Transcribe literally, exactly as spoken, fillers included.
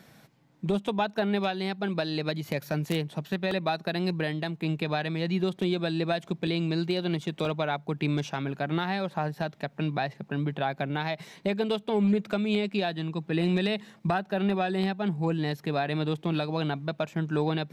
दोस्तों बात करने वाले हैं अपन बल्लेबाजी सेक्शन से। सबसे पहले बात करेंगे ब्रेंडन किंग के बारे में। यदि दोस्तों ये बल्लेबाज को प्लेइंग मिलती है तो निश्चित तौर पर आपको टीम में शामिल करना है और साथ ही साथ कैप्टन वाइस कैप्टन भी ट्राई करना है, लेकिन दोस्तों उम्मीद कमी है कि आज इनको प्लेइंग मिले। बात करने वाले हैं अपन होलनेस के बारे में। दोस्तों लगभग नब्बे परसेंट लोगों ने